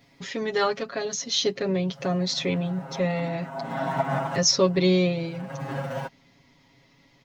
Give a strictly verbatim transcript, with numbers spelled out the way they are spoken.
o filme dela que eu quero assistir também, que tá no streaming, que é, é sobre